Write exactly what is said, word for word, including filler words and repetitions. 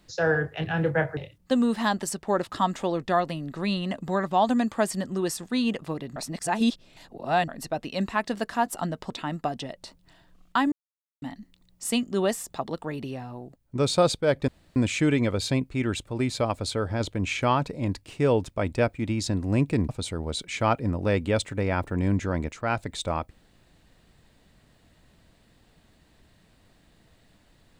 served and underrepresented. The move had the support of Comptroller Darlene Green. Board of Aldermen President Louis Reed voted warns about the impact of the cuts on the full-time budget. I'm Saint Louis Public Radio. The suspect in the shooting of a Saint Peter's police officer has been shot and killed by deputies in Lincoln. The officer was shot in the leg yesterday afternoon during a traffic stop.